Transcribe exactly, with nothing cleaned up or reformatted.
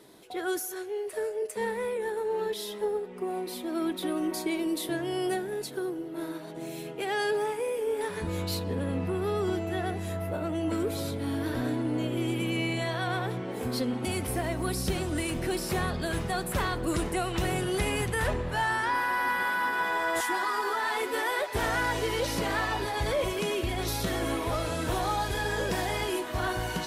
就算等待让我输光手中青春的筹码，眼泪啊舍不得放不下你啊，是你在我心里刻下了道擦不掉美丽的疤。窗外的大雨下了一夜，是我落的泪花。